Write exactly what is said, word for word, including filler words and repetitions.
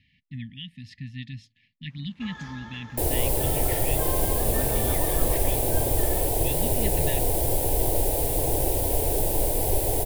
in their office because they just like looking at the World Bank and saying how much trouble we're in, you're in trouble. But looking at the map.